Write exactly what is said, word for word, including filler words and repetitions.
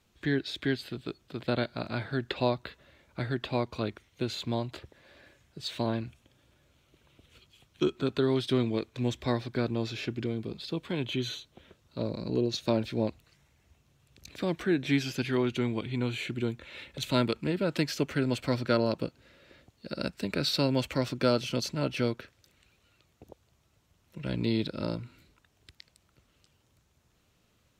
Spirit, spirits that, that, that I, I heard talk, I heard talk like this month, it's fine. That, that they're always doing what the most powerful God knows they should be doing, but still praying to Jesus uh, a little is fine if you want. If you want to pray to Jesus that you're always doing what he knows you should be doing, it's fine, but maybe I think still pray to the most powerful God a lot, but yeah, I think I saw the most powerful God, just know it's not a joke. What I need, um...